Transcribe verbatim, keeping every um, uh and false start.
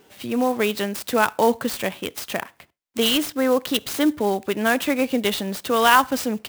few more regions to our orchestra hits track. These we will keep simple with no trigger conditions to allow for some